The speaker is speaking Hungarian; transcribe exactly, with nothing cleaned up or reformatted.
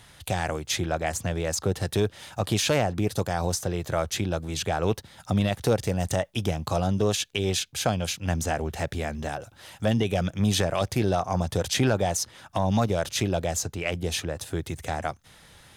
Károly csillagász nevéhez köthető, aki saját birtokán hozta létre a csillagvizsgálót, aminek története igen kalandos, és sajnos nem zárult happy enddel. Vendégem Mizser Attila, amatőr csillagász, a Magyar Csillagászati Egyesület főtitkára.